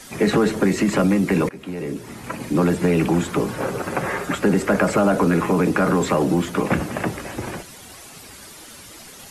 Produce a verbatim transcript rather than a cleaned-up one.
Eso es precisamente lo que quieren. No les dé el gusto. Usted está casada con el joven Carlos Augusto.